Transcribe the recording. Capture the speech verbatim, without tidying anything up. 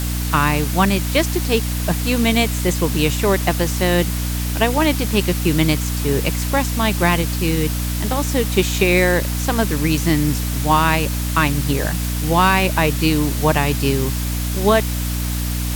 I wanted just to take a few minutes. This will be a short episode, but I wanted to take a few minutes to express my gratitude and also to share some of the reasons why I'm here, why I do what I do, what